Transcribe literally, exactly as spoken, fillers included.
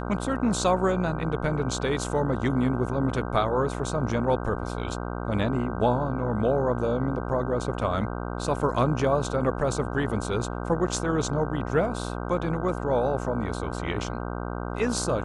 When certain sovereign and independent states form a union with limited powers for some general purposes, and any one or more of them in the progress of time suffer unjust and oppressive grievances for which there is no redress but in a withdrawal from the association, is such